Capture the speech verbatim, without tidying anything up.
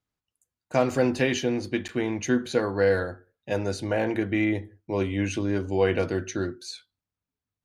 Confrontations between troops are rare, and this Mangabe will usually avoid other troops.